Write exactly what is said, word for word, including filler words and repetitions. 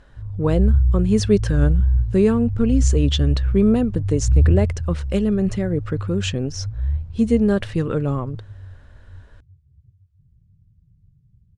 When, on his return, the young police agent remembered this neglect of elementary precautions, he did not feel alarmed.